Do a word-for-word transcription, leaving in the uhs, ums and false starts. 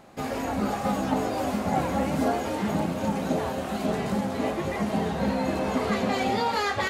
Hai người ưa